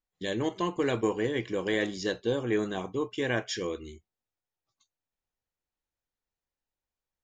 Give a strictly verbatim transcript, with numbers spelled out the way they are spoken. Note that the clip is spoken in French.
Il a longtemps collaboré avec le réalisateur Leonardo Pieraccioni.